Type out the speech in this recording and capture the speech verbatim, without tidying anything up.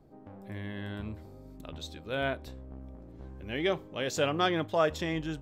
And I'll just do that. And there you go. Like I said, I'm not going to apply changes